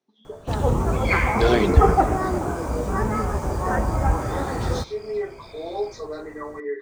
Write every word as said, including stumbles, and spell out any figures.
Nine. Give me a call to let me know when you're